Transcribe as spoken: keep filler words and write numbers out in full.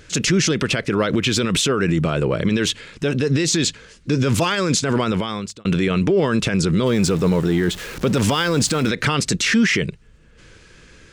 constitutionally protected right, which is an absurdity, by the way. I mean, there's the, the, this is the, the violence, never mind the violence done to the unborn, tens of millions of them over the years, but the violence done to the Constitution